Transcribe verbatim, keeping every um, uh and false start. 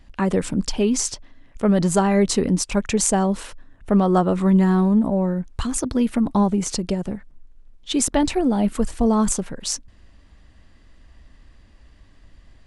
either from taste, from a desire to instruct herself, from a love of renown, or possibly from all these together. She spent her life with philosophers.